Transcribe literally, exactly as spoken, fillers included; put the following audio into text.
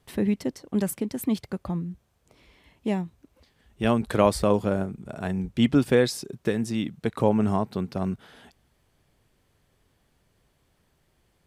verhütet und das Kind ist nicht gekommen. Ja. Ja, und krass auch äh, ein Bibelvers, den sie bekommen hat und dann